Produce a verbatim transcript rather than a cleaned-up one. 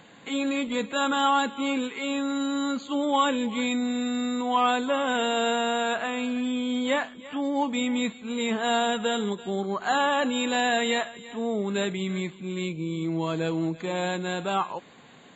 إن اجتمعت الإنس والجن على أن يأتوا بمثل هذا القرآن لا يأتون بمثله ولو كان بعض